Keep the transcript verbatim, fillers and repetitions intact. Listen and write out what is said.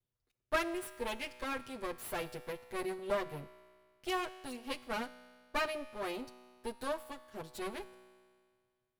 پننس credit card کی web site پہ کرو لاگ ان کیا تھی ہیکوا پنن پوائنٹ تو تحفہ خرچوت